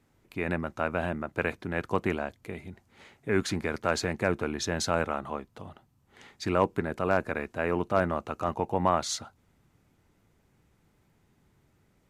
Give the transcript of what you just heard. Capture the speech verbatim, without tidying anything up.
enemmän tai vähemmän perehtyneet kotilääkkeihin ja yksinkertaiseen käytölliseen sairaanhoitoon, sillä oppineita lääkäreitä ei ollut ainoatakaan koko maassa.